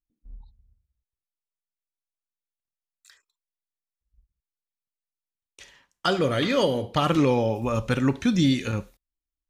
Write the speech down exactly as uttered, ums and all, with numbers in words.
Allora, io parlo eh, per lo più di eh,